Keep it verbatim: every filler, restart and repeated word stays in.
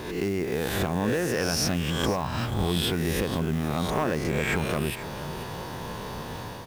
Et Fernandez, elle a cinq victoires pour une seule défaite en deux mille vingt-trois, elle a été battue en quart de finale.